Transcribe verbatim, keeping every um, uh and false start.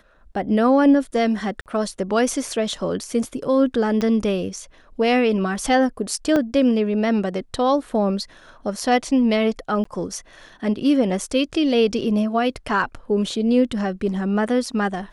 But no one of them had crossed the boys' threshold since the old London days, wherein Marcella could still dimly remember the tall forms of certain Merritt uncles, and even a stately lady in a white cap whom she knew to have been her mother's mother.